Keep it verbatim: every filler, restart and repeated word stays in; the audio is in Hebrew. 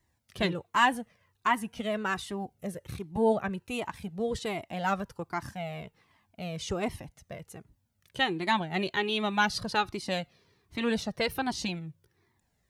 כן. כאילו, אז, אז יקרה משהו, איזה חיבור אמיתי, החיבור שאליו את כל כך אה, אה, שואפת בעצם. כן, לגמרי. אני, אני ממש חשבתי שאפילו לשתף אנשים